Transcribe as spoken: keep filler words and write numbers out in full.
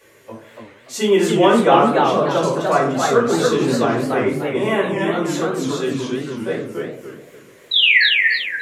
Seeing it as one God shall justify the circumcision by faith and the uncircumcision through faith.